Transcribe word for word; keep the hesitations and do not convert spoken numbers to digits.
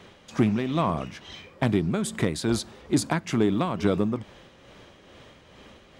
extremely large, and in most cases is actually larger than the